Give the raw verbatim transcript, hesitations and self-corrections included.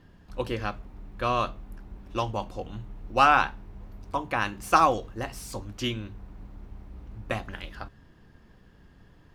โอเคครับก็ลองบอกผมว่าต้องการเศร้าและสมจริงแบบไหนครับ